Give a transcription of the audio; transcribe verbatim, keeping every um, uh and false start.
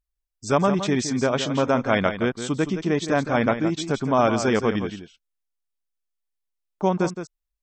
Zaman içerisinde aşınmadan kaynaklı, sudaki kireçten kaynaklı iç takımı arıza yapabilir. Konta